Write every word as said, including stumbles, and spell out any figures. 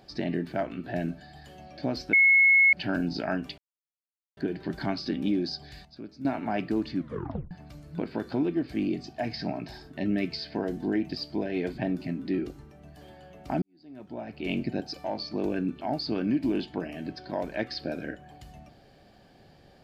standard fountain pen. Plus the turns aren't good for constant use, so it's not my go-to. But for calligraphy, it's excellent and makes for a great display of pen can do. I'm using a black ink that's also, an, also a Noodler's brand. It's called X-Feather.